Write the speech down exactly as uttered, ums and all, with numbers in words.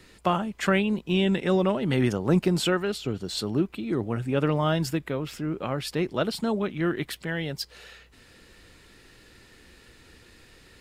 by train in Illinois, maybe the Lincoln Service or the Saluki or one of the other lines that goes through our state. Let us know what your experience